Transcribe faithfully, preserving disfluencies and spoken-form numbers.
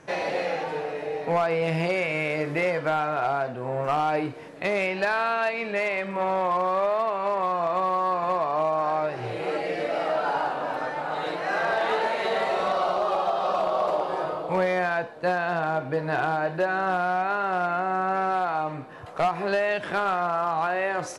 ويه دبا دوناي إلهي لموي ويتا بن آدم قحل خايص